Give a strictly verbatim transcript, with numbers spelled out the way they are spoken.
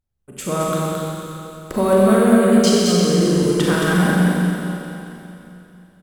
Ocwak pol ma romme tye ma bulu otal.